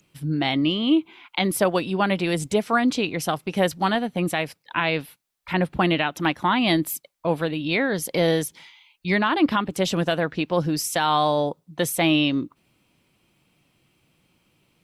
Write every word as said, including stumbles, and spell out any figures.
many. And so what you want to do is differentiate yourself, because one of the things I've I've kind of pointed out to my clients over the years is you're not in competition with other people who sell the same